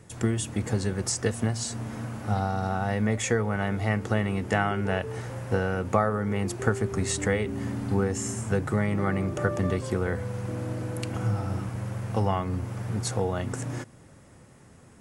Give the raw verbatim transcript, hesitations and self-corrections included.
spruce because of its stiffness. Uh, I make sure when I'm hand planing it down that the bar remains perfectly straight with the grain running perpendicular uh, along its whole length.